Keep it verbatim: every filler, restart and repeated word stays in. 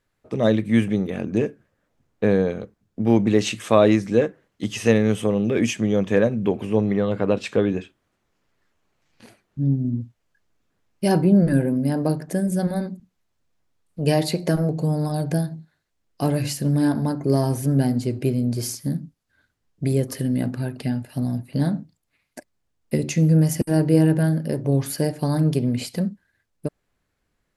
Aylık yüz bin geldi. Ee, Bu bileşik faizle iki senenin sonunda üç milyon T L'den dokuz on milyona kadar çıkabilir. Hmm. Ya bilmiyorum ya, baktığın zaman gerçekten bu konularda araştırma yapmak lazım bence, birincisi bir yatırım yaparken falan filan. E, çünkü mesela bir ara ben e, borsaya falan girmiştim.